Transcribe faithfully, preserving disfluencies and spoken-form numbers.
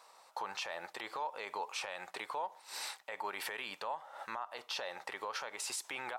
concentrico, egocentrico, ego riferito, ma eccentrico, cioè che si spinga